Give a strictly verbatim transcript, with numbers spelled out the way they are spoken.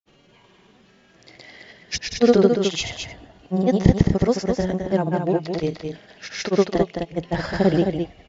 Что-то, дочь? Нет, просто работает. Что-то это хали.